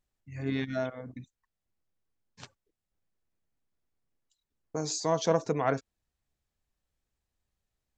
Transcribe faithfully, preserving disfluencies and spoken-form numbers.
هي بس انا اتشرفت بمعرفتك.